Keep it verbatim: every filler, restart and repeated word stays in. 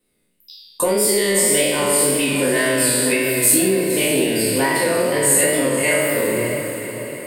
Consonants may also be pronounced with simultaneous lateral and central L tone.